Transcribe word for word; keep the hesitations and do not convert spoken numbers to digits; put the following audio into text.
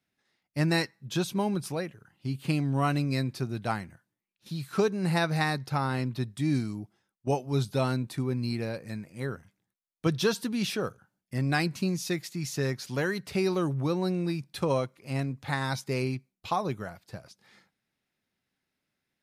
and that just moments later, he came running into the diner. He couldn't have had time to do what was done to Anita and Aaron. But just to be sure, in nineteen sixty-six, Larry Taylor willingly took and passed a polygraph test.